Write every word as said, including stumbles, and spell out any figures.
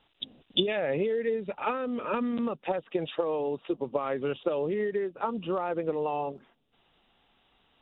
Yeah, here it is. I'm I'm a pest control supervisor, so here it is. I'm driving along.